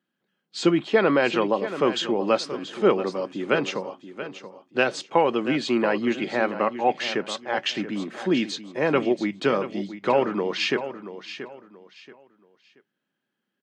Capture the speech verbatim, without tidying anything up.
So we can't imagine so a lot of folks who are less than thrilled about the Adventure. That's part of the reasoning I usually have about Ark ships actually being fleets, and of what we dub the Gardener ship.